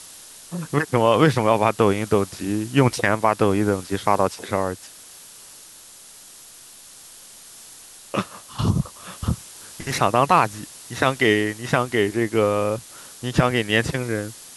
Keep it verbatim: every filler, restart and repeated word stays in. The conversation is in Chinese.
为什么为什么要把抖音等级用钱把抖音等级刷到七十二级？你想当大 G，你想给你想给这个你想给年轻人